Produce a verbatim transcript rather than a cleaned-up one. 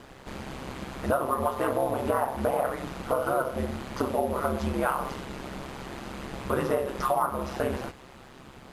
In other words, once that woman got married, her husband took over her genealogy. But it's at the target of Satan.